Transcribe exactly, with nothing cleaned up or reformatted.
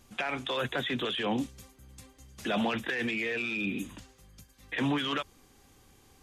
toda esta situación. La muerte de Miguel es muy dura.